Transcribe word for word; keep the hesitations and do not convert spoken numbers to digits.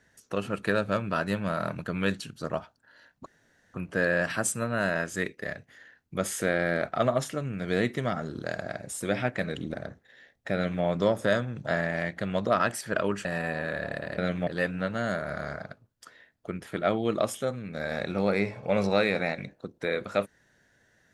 ستاشر كده فاهم، بعدين ما ما كملتش بصراحة. كنت حاسس ان انا زهقت يعني. بس آه، انا اصلا بدايتي مع ال- السباحه كان ال... كان الموضوع فاهم، آه، كان الموضوع عكسي في الاول شوية. آه، كان الموضوع لان انا كنت في الاول اصلا، آه، اللي هو ايه، وانا صغير يعني كنت بخاف